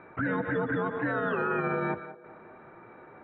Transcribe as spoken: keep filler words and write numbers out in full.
Pew, pew, pew, pew.